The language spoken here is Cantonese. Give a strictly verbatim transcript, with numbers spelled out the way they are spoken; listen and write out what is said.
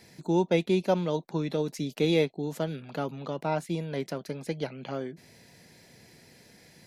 股俾基金佬配到自己嘅股份唔夠五個巴仙，你就正式引退。